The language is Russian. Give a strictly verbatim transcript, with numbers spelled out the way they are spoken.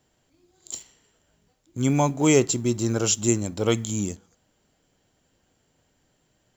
не могу я тебе день рождения дорогие